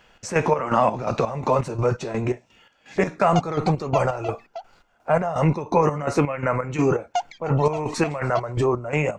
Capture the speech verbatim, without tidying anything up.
इससे कोरोना होगा तो हम कौन से बच जाएंगे। एक काम करो, तुम तो बढ़ा लो, है ना। हमको कोरोना से मरना मंजूर है पर भूख से मरना मंजूर नहीं है।